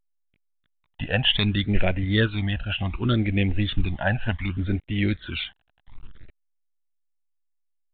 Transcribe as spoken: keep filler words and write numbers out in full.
Die endständigen, radiär symmetrischen und unangenehm riechenden Einzelblüten sind diözisch.